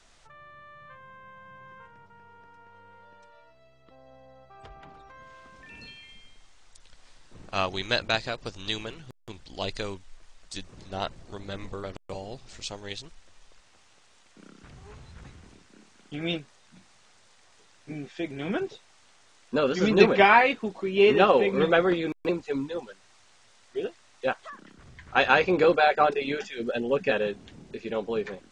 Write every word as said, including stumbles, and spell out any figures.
Uh, we met back up with Newman, whom Lyko did not remember at all for some reason. You mean, you mean Fig Newman? No, this you is mean Newman. The guy who created no, Fig Newman? No, remember you named him Newman. Really? Yeah. I, I can go back onto YouTube and look at it if you don't believe me.